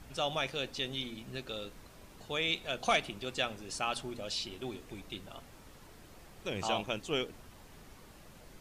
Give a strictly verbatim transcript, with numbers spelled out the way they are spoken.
照麦克建议，那个灰呃快艇就这样子杀出一条血路也不一定啊。那你想想看，最